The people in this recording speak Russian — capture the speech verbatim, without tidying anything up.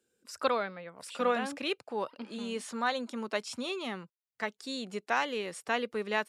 Вскроем ее, в общем, Вскроем да? скрипку, угу. и с маленьким уточнением, какие детали стали появляться